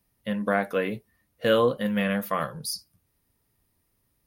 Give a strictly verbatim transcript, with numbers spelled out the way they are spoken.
in Brackley, Hill and Manor Farms.